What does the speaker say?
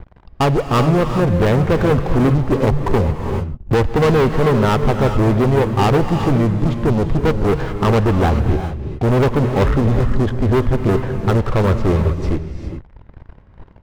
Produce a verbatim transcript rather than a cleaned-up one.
আজ আমি আপনার ব্যাংক অ্যাকাউন্ট খুলে দিতে অক্ষম। বর্তমানে এখানে না থাকা প্রয়োজনীয় আরো কিছু নির্দিষ্ট নথিপত্র আমাদের লাগবে। কোন রকম অসুবিধা সৃষ্টি হয়ে থাকলে আমি ক্ষমা চেয়ে নিচ্ছি।